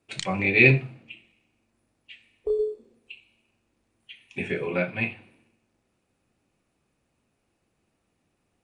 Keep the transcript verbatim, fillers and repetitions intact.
Kita panggilin if it will let me.